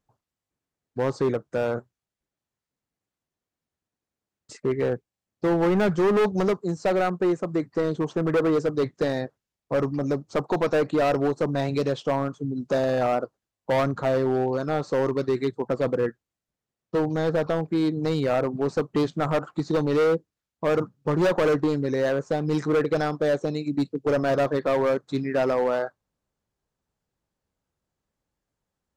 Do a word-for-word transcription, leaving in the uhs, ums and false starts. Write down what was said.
बहुत सही लगता है। ठीक है। तो वही ना, जो लोग मतलब इंस्टाग्राम पे ये सब देखते हैं, सोशल मीडिया पे ये सब देखते हैं, और मतलब सबको पता है कि यार वो सब महंगे रेस्टोरेंट्स में मिलता है यार, कौन खाए वो, है ना, सौ रुपए दे के एक छोटा सा ब्रेड। तो मैं चाहता हूँ कि नहीं यार, वो सब टेस्ट ना हर किसी को मिले, और बढ़िया क्वालिटी में मिले यार। वैसे मिल्क ब्रेड के नाम पे ऐसा नहीं कि बीच में पूरा मैदा फेंका हुआ है, चीनी डाला हुआ है।